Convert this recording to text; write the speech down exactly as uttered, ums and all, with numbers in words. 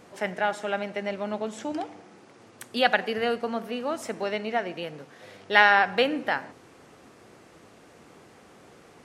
centrados solamente en el bono consumo y a partir de hoy, como os digo, se pueden ir adhiriendo. La venta